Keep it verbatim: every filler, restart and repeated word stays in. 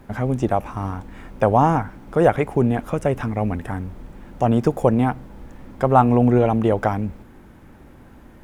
นะครับคุณจิดาภาแต่ว่าก็อยากให้คุณเนี่ยเข้าใจทางเราเหมือนกันตอนนี้ทุกคนเนี่ยกำลังลงเรือลำเดียวกัน